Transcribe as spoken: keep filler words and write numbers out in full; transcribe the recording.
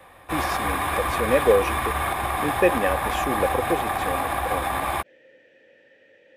indicazioni agogiche imperniate sulla proposizione onna.